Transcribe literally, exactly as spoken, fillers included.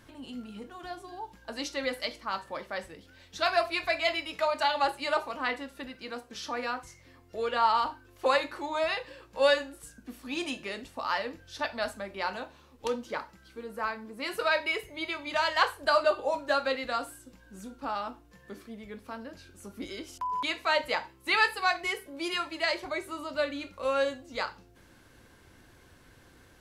irgendwie hin oder so? Also ich stelle mir das echt hart vor, ich weiß nicht. Schreibt mir auf jeden Fall gerne in die Kommentare, was ihr davon haltet. Findet ihr das bescheuert oder voll cool und befriedigend vor allem? Schreibt mir das mal gerne. Und ja, ich würde sagen, wir sehen uns in meinem nächsten Video wieder. Lasst einen Daumen nach oben da, wenn ihr das super befriedigend fandet, so wie ich. Jedenfalls, ja, sehen wir uns in meinem nächsten Video wieder. Ich habe euch so, so doll lieb und ja.